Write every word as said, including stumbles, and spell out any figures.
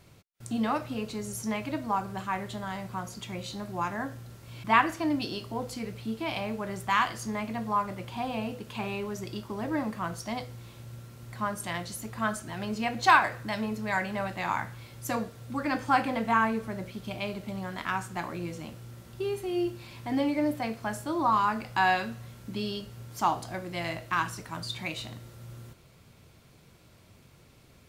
You know what pH is? It's a negative log of the hydrogen ion concentration of water. That is going to be equal to the pKa. What is that? It's a negative log of the Ka. The Ka was the equilibrium constant. Constant, I just said constant. That means you have a chart. That means we already know what they are. So we're going to plug in a value for the pKa depending on the acid that we're using. Easy. And then you're going to say plus the log of the salt over the acid concentration.